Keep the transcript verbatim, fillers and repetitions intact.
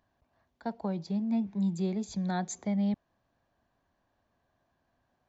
какой день недели семнадцатое ноября